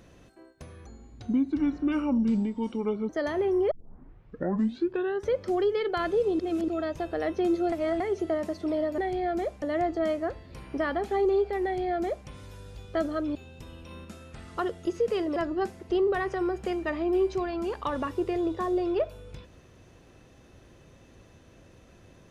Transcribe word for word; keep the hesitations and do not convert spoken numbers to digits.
बीच बीच में हम भिंडी को थोड़ा सा चला लेंगे और इसी तरह से थोड़ी देर बाद ही भिंडी में थोड़ा सा कलर चेंज हो गया है, इसी तरह का सुनहरा करना है हमें, कलर आ जाएगा, ज़्यादा फ्राई नहीं करना है हमें। तब हम और इसी तेल में लगभग तीन बड़ा चम्मच तेल कढ़ाई में ही छोड़ेंगे और बाकी तेल निकाल लेंगे।